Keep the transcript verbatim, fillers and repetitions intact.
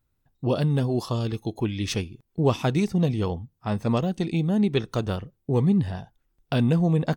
وأنه خالق كل شيء. وحديثنا اليوم عن ثمرات الإيمان بالقدر، ومنها أنه من